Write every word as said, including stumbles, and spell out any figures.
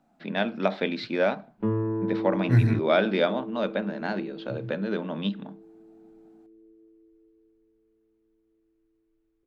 Al final, la felicidad de forma individual, uh-huh. digamos, no depende de nadie, o sea, depende de uno mismo.